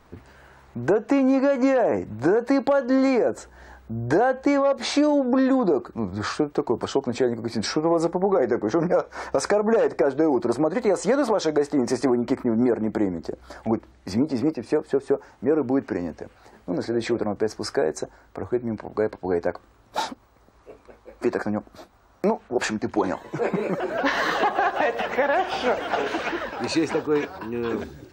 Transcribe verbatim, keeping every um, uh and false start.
Да ты негодяй, да ты подлец, да ты вообще ублюдок. Ну, что это такое? Пошел к начальнику гостиницы. Что это у вас за попугай такой? Что меня оскорбляет каждое утро? Смотрите, я съеду с вашей гостиницы, если вы никаких мер не примете. Он говорит, извините, извините, все, все, все, меры будут приняты. Ну, на следующее утро он опять спускается, проходит мимо попугая, попугай так. И так на нем. Ну, в общем, ты понял. Это хорошо. Еще есть такой